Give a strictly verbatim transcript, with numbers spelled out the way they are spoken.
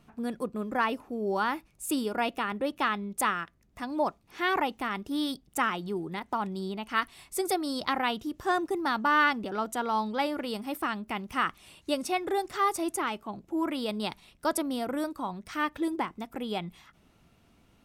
เงินอุดหนุนรายหัวสี่รายการด้วยกันจากทั้งหมดห้ารายการที่จ่ายอยู่ณตอนนี้นะคะซึ่งจะมีอะไรที่เพิ่มขึ้นมาบ้างเดี๋ยวเราจะลองไล่เรียงให้ฟังกันค่ะอย่างเช่นเรื่องค่าใช้จ่ายของผู้เรียนเนี่ยก็จะมีเรื่องของค่าเครื่องแบบนักเรียน